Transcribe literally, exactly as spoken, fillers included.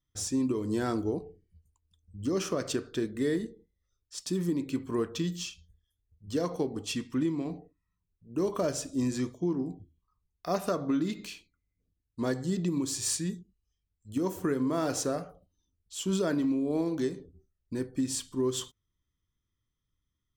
Sindo Onyango, Joshua Cheptegei, Stephen Kiprotich, Jacob Chiplimo, Dorcas Inzikuru, Arthur Blick, Majidi Musisi, Geoffrey Masa, Susan Muwonge, ne Peace Prosper.